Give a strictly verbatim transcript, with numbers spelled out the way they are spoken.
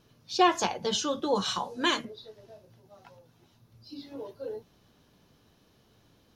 下载的速度好慢。